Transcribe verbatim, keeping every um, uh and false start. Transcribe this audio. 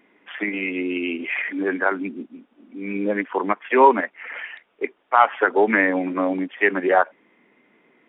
si, nell'informazione e passa come un, un insieme di atti